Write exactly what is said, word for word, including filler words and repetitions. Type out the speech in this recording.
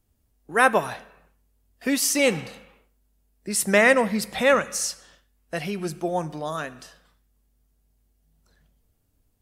"Rabbi, who sinned, this man or his parents, that he was born blind?"